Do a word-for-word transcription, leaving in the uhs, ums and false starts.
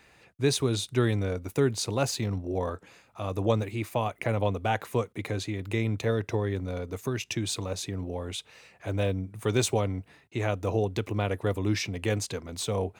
This was during the, the Third Silesian War, uh, the one that he fought kind of on the back foot because he had gained territory in the, the first two Silesian Wars. And then for this one, he had the whole diplomatic revolution against him. And so